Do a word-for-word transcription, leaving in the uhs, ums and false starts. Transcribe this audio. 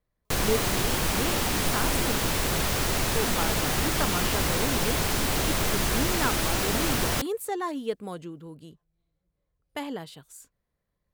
لیکن یہ احساس نہیں کہ بازاری تماشا گروں میں اتنی ناقابل یقین صلاحیت موجود ہوگی۔ پہلا شخص